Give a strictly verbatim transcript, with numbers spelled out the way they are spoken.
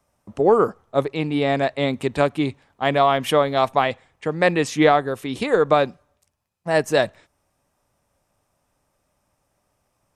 border of Indiana and Kentucky. I know I'm showing off my tremendous geography here, but that's it.